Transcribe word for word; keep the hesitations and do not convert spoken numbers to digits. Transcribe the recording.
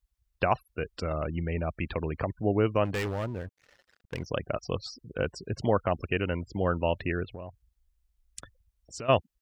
stuff that uh, you may not be totally comfortable with on day one, or things like that. So it's, it's it's more complicated and it's more involved here as well. So